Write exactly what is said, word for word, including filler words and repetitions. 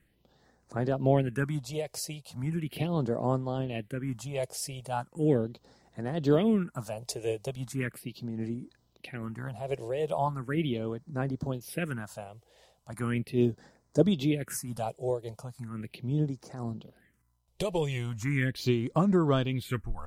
Find out more in the W G X C community calendar online at W G X C dot org and add your own event to the W G X C community calendar and have it read on the radio at ninety point seven F M by going to W G X C dot org and clicking on the community calendar. W G X C Underwriting Support.